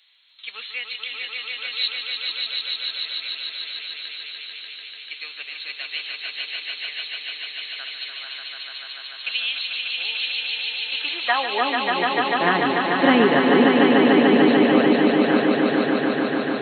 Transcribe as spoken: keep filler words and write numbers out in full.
Que você adquira que Deus abençoe também. E que lhe dá o ânimo da saudade, traíra.